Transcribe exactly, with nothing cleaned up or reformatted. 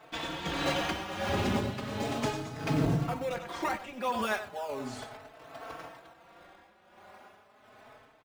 And what a cracking goal that was.